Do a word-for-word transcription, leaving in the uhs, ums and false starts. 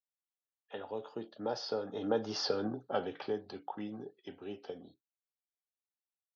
Elle recrute Mason et Madison avec l'aide de Quinn et Brittany.